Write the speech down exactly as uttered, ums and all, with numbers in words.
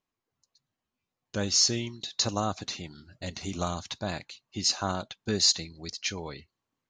They seemed to laugh at him, and he laughed back, his heart bursting with joy.